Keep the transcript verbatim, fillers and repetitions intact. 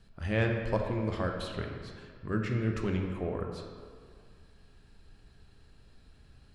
a hand plucking the harp strings, merging their twinning chords.